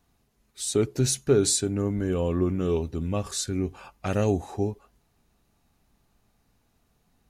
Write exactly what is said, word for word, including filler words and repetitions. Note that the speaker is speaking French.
Cette espèce est nommée en l'honneur de Marcelo Araújo.